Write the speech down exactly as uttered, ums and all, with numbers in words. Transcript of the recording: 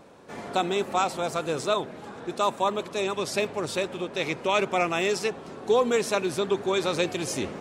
também façam essa adesão, de tal forma que tenhamos cem por cento do território paranaense comercializando coisas entre si.